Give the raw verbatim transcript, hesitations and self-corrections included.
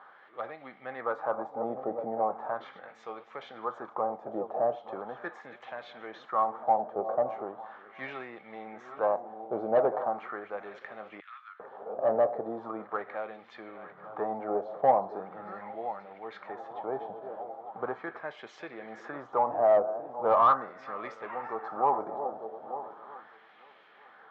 I think we, many of us have this need for communal attachment. So the question is, what's it going to be attached to? And if it's attached in a very strong form to a country, usually it means that there's another country that is kind of the other, and that could easily break out into dangerous forms in, in, in war, in a worst-case situation. But if you're attached to a city, I mean, cities don't have their armies, you know, at least they won't go to war with each other.